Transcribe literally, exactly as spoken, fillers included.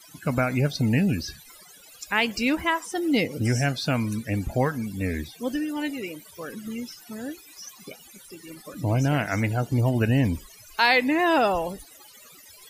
Talk about, you have some news. I do have some news. You have some important news. Well, do we want to do the important news first? Yeah, let's do the important Why news not? First. I mean, how can you hold it in? I know.